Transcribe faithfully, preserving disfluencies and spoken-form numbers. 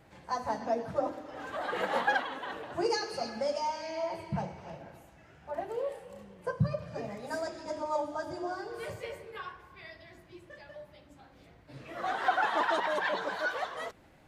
I've had pipe crow. We got some big ass pipe cleaners. What are these? It's a pipe cleaner. You know, like you get the little fuzzy ones? This is not fair. There's these devil things on here.